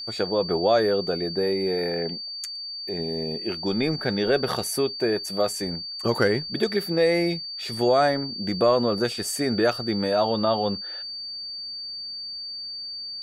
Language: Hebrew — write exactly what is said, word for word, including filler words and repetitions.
השבוע בוויירד על ידי ארגונים כנראה בחסות צבא סין. אוקיי. בדיוק לפני שבועיים דיברנו על זה שסין ביחד עם אהרון אהרון